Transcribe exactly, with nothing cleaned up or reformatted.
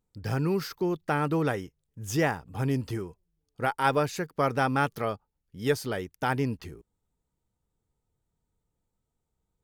धनुषको ताँदोलाई ज्या भनिन्थ्यो र आवश्यक पर्दा मात्र यसलाई तानिन्थ्यो।